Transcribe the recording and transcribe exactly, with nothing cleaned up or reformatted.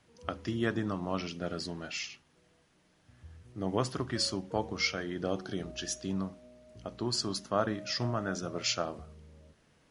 а ти jedino možeš da razumeš. Mnogostruki su pokušaji da otkrijem čistinu, a tu se u stvari šuma ne završava.